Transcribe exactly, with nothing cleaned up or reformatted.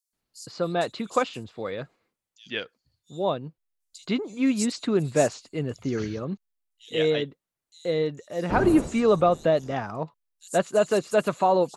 So, Matt, two questions for you. Yep. One, didn't you used to invest in Ethereum? Yeah, and, I... and and how do you feel about that now? That's that's that's, that's a follow-up